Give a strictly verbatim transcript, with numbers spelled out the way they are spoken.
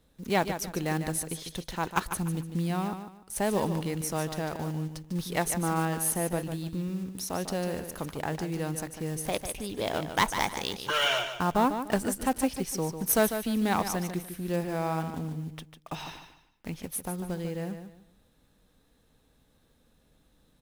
ja, dazu gelernt, dass ich total achtsam mit mir selber umgehen sollte und mich erstmal selber lieben sollte. Jetzt kommt die Alte wieder und sagt hier Selbstliebe und was weiß ich. Aber es ist tatsächlich so. Man soll viel mehr auf seine Gefühle hören und oh, wenn ich jetzt darüber rede...